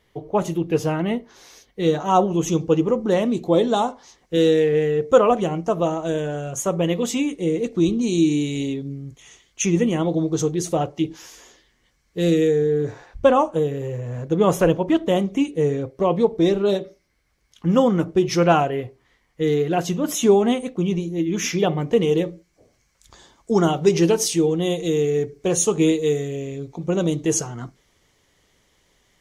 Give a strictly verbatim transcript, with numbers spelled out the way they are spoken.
quasi tutte sane, eh, ha avuto sì un po' di problemi qua e là, eh, però la pianta va, eh, sta bene così e, e quindi mh, ci riteniamo comunque soddisfatti. Eh, però eh, dobbiamo stare un po' più attenti eh, proprio per non peggiorare eh, la situazione e quindi di, di riuscire a mantenere una vegetazione eh, pressoché eh, completamente sana.